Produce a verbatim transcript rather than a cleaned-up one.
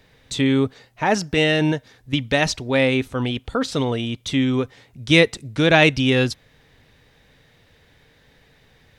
to has been the best way for me personally to get good ideas.